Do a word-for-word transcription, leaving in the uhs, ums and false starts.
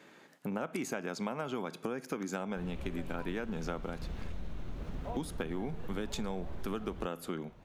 Napísať a zmanažovať projektový zámer niekedy dá riadne zabrať. Úspejú, väčšinou tvrdo pracujú.